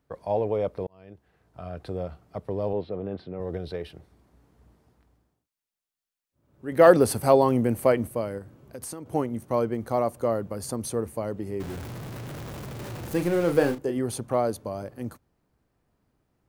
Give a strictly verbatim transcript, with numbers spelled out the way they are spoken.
all the way up the line uh, to the upper levels of an incident organization. Regardless of how long you've been fighting fire, at some point you've probably been caught off guard by some sort of fire behavior. Think of an event that you were surprised by and